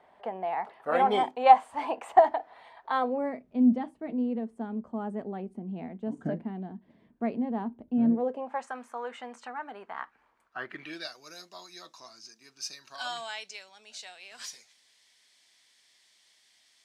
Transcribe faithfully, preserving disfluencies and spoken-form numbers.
in there. Very neat. Yes, thanks. um, we're in desperate need of some closet lights in here, just okay. to kind of brighten it up, and right. we're looking for some solutions to remedy that. I can do that. What about your closet? Do you have the same problem? Oh, I do. Let me show you.